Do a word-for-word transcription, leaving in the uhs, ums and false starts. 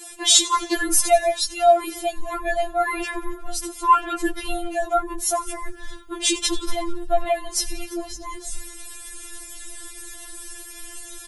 Rushing downstairs, the only thing that really worried her was the thought of the pain that Lord would suffer when she told him about Megan's faithlessness.